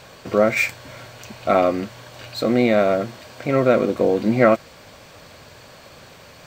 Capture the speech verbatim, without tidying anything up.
brush. Um, so let me uh, paint over that with a gold. And here I'll